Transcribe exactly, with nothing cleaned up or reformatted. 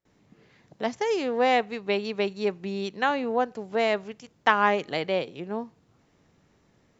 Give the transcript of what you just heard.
last time you wear a bit baggy baggy a bit now you want to wear everything tight like that you know